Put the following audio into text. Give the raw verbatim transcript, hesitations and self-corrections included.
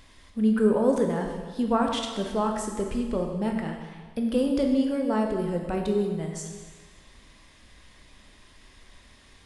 When he grew old enough, he watched the flocks of the people of Mecca and gained a meager livelihood by doing this.